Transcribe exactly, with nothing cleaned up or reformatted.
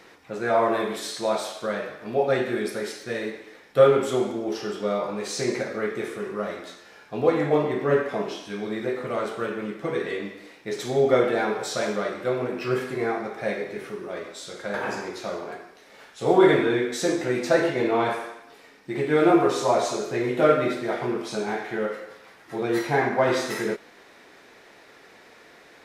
as they are on every slice of bread. And what they do is they, they don't absorb water as well, and they sink at a very different rate. And what you want your bread punch to do, or the liquidised bread when you put it in, is to all go down at the same rate. You don't want it drifting out of the peg at different rates, okay, if there's any toe on it. So all we're going to do, simply taking a knife, you can do a number of slices of the thing. You don't need to be one hundred percent accurate, although you can waste a bit of